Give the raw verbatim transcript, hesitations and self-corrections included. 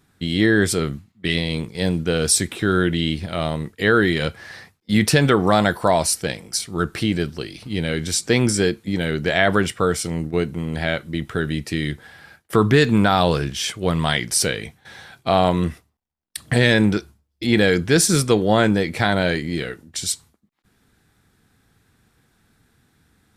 years of being in the security um, area, you tend to run across things repeatedly, you know, just things that, you know, the average person wouldn't have be privy to. Forbidden knowledge, one might say. Um, and, you know, this is the one that kind of, you know, just